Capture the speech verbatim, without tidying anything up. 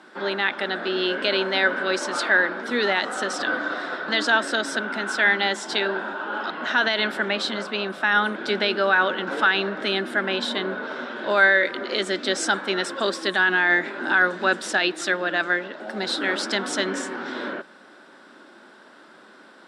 Probably not going to be getting their voices heard through that system. There's also some concern as to how that information is being found. Do they go out and find the information, or is it just something that's posted on our, our websites or whatever? Commissioner Stimson's